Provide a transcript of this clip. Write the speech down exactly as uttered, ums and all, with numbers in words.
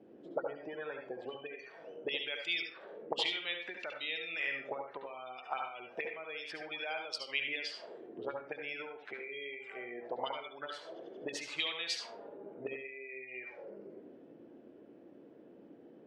también tienen la intención de, de invertir. Posiblemente también en cuanto a, al tema de inseguridad, las familias pues, han tenido que eh, tomar algunas decisiones de